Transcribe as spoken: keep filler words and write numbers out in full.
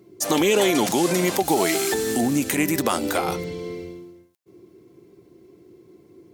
Z namero in ugodnimi pogoji. UniCredit banka.